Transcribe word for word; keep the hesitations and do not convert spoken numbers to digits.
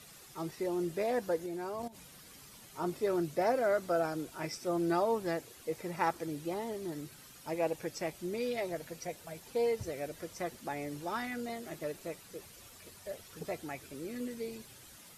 I'm feeling bad, but you know, I'm feeling better, but I'm, I still know that it could happen again, and I got to protect me, I got to protect my kids, I got to protect my environment, I got to protect, protect my community,